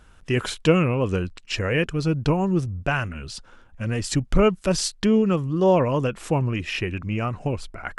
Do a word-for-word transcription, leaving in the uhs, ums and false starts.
The external of the chariot was adorned with banners, and a superb festoon of laurel that formerly shaded me on horseback.